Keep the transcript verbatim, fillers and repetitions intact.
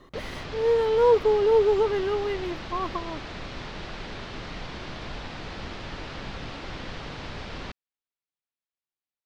ลูกกูลูกกูก็เป็นลูกไม่มีพ่อ